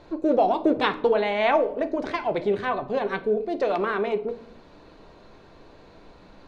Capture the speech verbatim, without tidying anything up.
กูบอกว่ากูกักตัวแล้วแล้วกูแค่ออกไปกินข้าวกับเพื่อนอะกูไม่เจออาม่าไม่